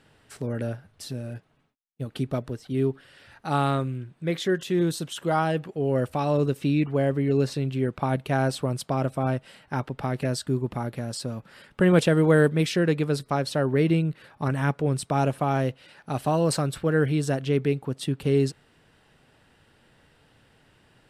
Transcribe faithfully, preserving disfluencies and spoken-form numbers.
Florida to, you know, keep up with you. Um, make sure to subscribe or follow the feed wherever you're listening to your podcast. We're on Spotify, Apple Podcasts, Google Podcasts, so pretty much everywhere. Make sure to give us a five-star rating on Apple and Spotify. Uh, follow us on Twitter. He's at jbink with two Ks.